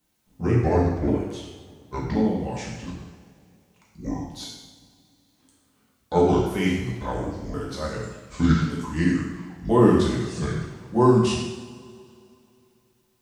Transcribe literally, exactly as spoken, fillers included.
Read by the poet, Abdullah Washington. Words. I work faith in the power of words. I have faith in the Creator. Words are the thing. Words